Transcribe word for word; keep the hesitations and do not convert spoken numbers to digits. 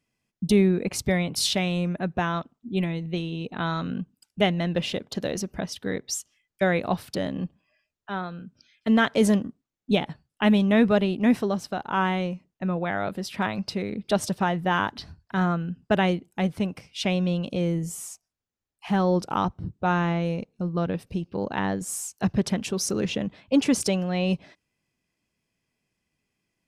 do experience shame about, you know, the um, their membership to those oppressed groups very often. Um, and that isn't, yeah, I mean, nobody, no philosopher I am aware of is trying to justify that. Um, but I, I think shaming is held up by a lot of people as a potential solution. Interestingly,